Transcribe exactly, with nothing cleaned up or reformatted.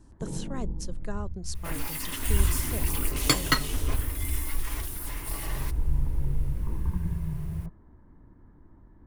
The threads of garden spiders appeared thick.